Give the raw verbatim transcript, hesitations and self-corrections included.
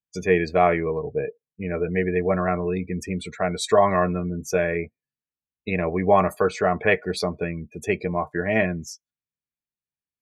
his value a little bit. You know, that maybe they went around the league and teams were trying to strong arm them and say, you know, we want a first round pick or something to take him off your hands.